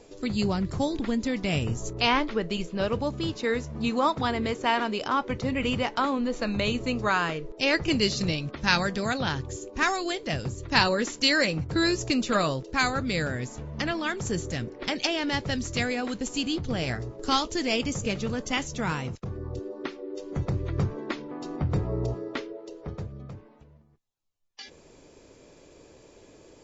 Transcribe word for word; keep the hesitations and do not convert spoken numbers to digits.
for you on cold winter days. And with these notable features, you won't want to miss out on the opportunity to own this amazing ride. Air conditioning, power door locks, power windows, power steering, cruise control, power mirrors, an alarm system, an A M F M stereo with a C D player. Call today to schedule a test drive.